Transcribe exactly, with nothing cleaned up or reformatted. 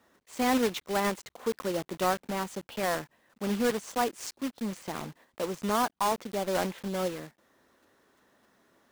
Sandridge glanced quickly at the dark mass of hair when he heard a slight squeaking sound that was not altogether unfamiliar.